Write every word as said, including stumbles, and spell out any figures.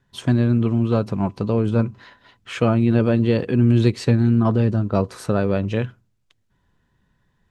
Fener'in durumu zaten ortada. O yüzden şu an yine bence önümüzdeki senenin adayı da Galatasaray bence.